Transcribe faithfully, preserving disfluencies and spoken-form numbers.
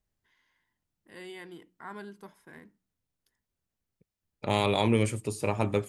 آه، يعني عمل تحفة يعني. اه لا، عمري ما شفت الصراحة الباب